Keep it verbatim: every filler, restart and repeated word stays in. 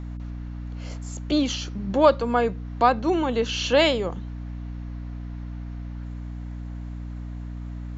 спишь боту мою подумали шею